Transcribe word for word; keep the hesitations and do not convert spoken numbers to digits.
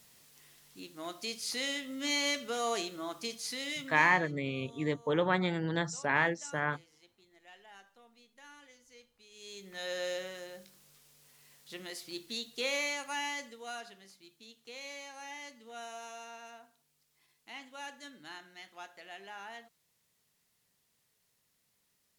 carne y después lo bañan en una salsa. Je me suis piqué un doigt, je me suis piqué un doigt, un doigt de ma main droite, la la.